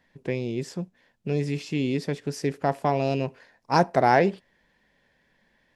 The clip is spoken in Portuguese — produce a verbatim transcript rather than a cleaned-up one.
Tem isso. Não existe isso. Acho que você ficar falando atrai.